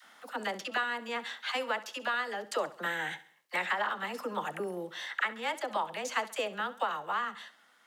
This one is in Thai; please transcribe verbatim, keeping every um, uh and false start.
ความดันที่บ้านเนี่ยให้วัดที่บ้านแล้วจดมานะคะแล้วเอามาให้คุณหมอดูอันนี้จะบอกได้ชัดเจนมากกว่าว่า